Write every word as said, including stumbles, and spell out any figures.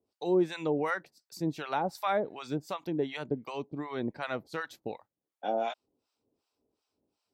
always in the works since your last fight? Was it something that you had to go through and kind of search for? Uh,